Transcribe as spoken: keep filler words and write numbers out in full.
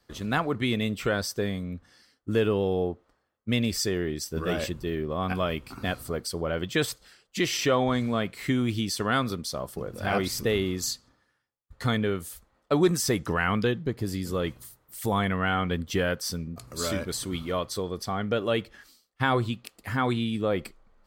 And that would be an interesting little mini series that right. they should do on like Netflix or whatever. Just just showing like who he surrounds himself with, Absolutely. how he stays kind of, I wouldn't say grounded because he's like flying around in jets and right. super sweet yachts all the time, but like how he how he like